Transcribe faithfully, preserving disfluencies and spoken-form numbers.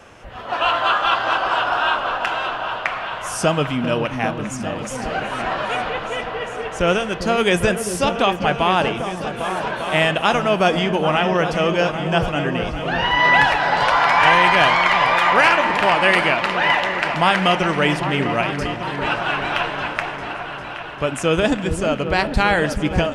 Some of you know what happens next. So then the toga is then sucked off my body. And I don't know about you, but when I wear a toga, nothing underneath. There you go. Round of applause. There you go. My mother raised me right. But so then this, uh, the back tires become